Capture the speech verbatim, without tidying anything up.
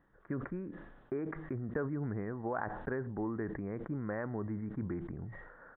क्योंकि एक इंटरव्यू में वो एक्ट्रेस बोल देती हैं कि मैं मोदी जी की बेटी हूँ,